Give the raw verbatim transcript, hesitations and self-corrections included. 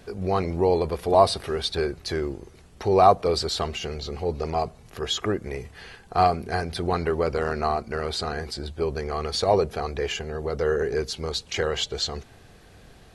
one role of a philosopher is to, to pull out those assumptions and hold them up for scrutiny, um, and to wonder whether or not neuroscience is building on a solid foundation or whether it's most cherished assumption.